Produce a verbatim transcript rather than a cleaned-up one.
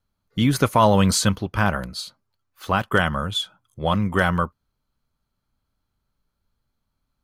Use the following simple patterns: flat grammars, one grammar